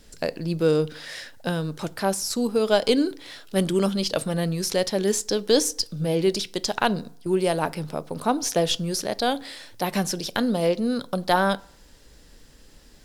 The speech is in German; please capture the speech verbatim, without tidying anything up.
Liebe ähm, Podcast-ZuhörerInnen, wenn du noch nicht auf meiner Newsletterliste bist, melde dich bitte an. julialarkemper punkt com slash newsletter. Da kannst du dich anmelden und da